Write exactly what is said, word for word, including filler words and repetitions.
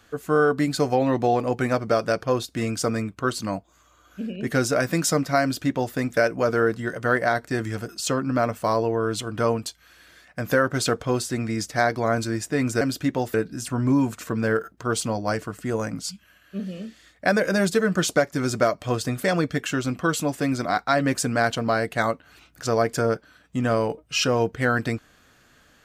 for being so vulnerable and opening up about that post being something personal. Mm-hmm. Because I think sometimes people think that whether you're very active, you have a certain amount of followers or don't, and therapists are posting these taglines or these things, that people that is removed from their personal life or feelings. Mm-hmm. And, there, and there's different perspectives about posting family pictures and personal things, and I, I mix and match on my account because I like to, you know, show parenting.